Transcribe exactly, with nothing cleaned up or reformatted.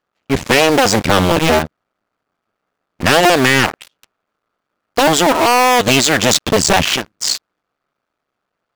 Your fame doesn't come with you. None of that matters. Those are all, these are just possessions.